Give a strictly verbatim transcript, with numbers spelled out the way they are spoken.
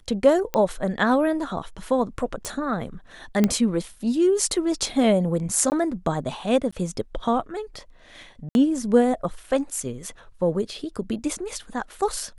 to go off an hour and a half before the proper time, and to refuse to return when summoned by the head of his department, these were offences for which he could be dismissed without fuss.